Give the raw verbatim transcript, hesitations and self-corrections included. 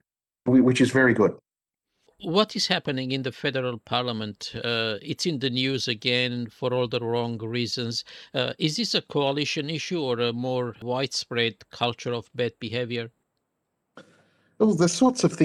which is very good. What is happening in the federal parliament? Uh, it's in the news again for all the wrong reasons. Uh, is this a coalition issue or a more widespread culture of bad behavior? Well, the sorts of things